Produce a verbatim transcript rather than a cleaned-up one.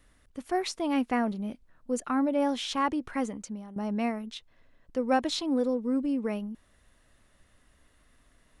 The first thing I found in it was Armadale's shabby present to me on my marriage, the rubbishing little ruby ring.